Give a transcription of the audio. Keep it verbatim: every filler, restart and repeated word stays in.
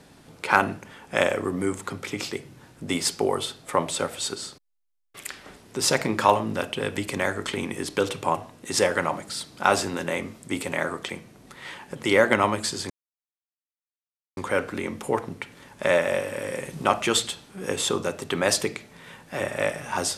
can uh, remove completely these spores from surfaces. The second column that uh, Viken ErgoClean is built upon is ergonomics, as in the name Viken ErgoClean. The ergonomics is incredibly important, uh, not just uh, so that the domestic uh, has